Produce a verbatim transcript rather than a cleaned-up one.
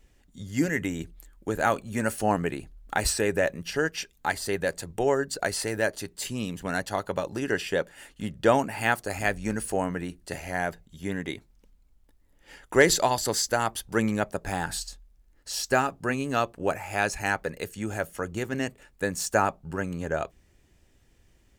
unity without uniformity. I say that in church. I say that to boards. I say that to teams. When I talk about leadership, you don't have to have uniformity to have unity. Grace also stops bringing up the past. Stop bringing up what has happened. If you have forgiven it, then stop bringing it up.